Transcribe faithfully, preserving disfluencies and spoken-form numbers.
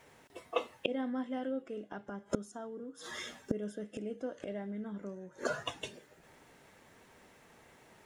Era más largo que el "Apatosaurus", pero su esqueleto era menos robusto.